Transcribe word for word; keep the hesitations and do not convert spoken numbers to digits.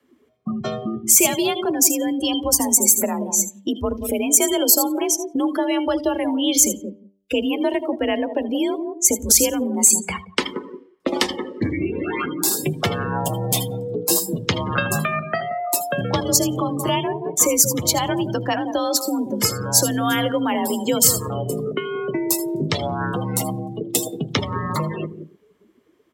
Se habían conocido en tiempos ancestrales y por diferencias de los hombres nunca habían vuelto a reunirse. Queriendo recuperar lo perdido, se pusieron una cita. Cuando se encontraron, se escucharon y tocaron todos juntos. Sonó algo maravilloso.